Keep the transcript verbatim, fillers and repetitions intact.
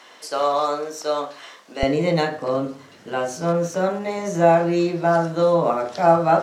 Son, son, venite a con, la son son es arrivado, acaba.